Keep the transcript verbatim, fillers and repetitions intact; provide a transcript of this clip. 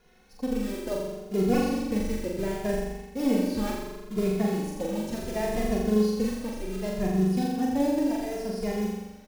descubrimiento de dos especies de plantas en el sur de Jalisco. Muchas gracias a todos ustedes por seguir la transmisión a través de las redes sociales